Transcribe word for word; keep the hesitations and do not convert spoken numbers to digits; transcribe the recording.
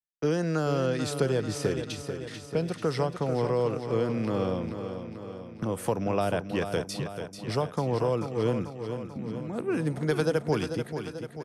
în uh, istoria bisericii, pentru că joacă un rol în uh, formularea pietății, joacă un rol în, din punct de vedere politic,